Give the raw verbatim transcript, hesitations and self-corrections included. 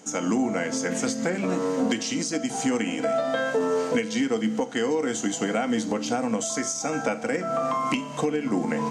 Senza luna e senza stelle decise di fiorire. Nel giro di poche ore sui suoi rami sbocciarono sessantatré piccole lune.